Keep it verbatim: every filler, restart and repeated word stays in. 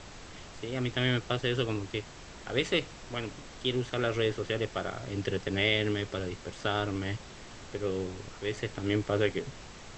Sí, a mí también me pasa eso, como que a veces, bueno, quiero usar las redes sociales para entretenerme, para dispersarme, pero a veces también pasa que